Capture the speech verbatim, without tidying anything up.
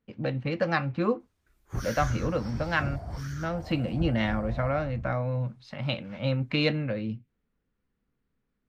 bên phía Tuấn Anh trước để tao hiểu được Tuấn Anh nó suy nghĩ như nào, rồi sau đó thì tao sẽ hẹn em Kiên rồi